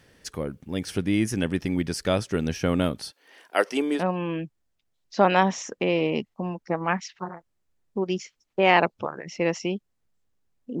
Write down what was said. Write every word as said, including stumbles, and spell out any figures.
Discord. Links for these and everything we discussed are in the show notes. Our theme music. Um, zonas eh, como que más para turistear, por decir así.